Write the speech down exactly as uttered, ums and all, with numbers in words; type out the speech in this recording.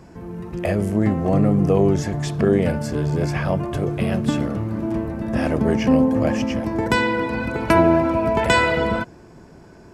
Every one of those experiences has helped to answer that original question.